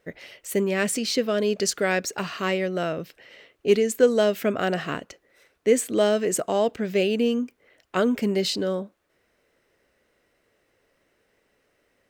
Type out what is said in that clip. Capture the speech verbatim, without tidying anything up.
Sannyasi Shivani describes a higher love. It is the love from Anahat. This love is all-pervading, unconditional,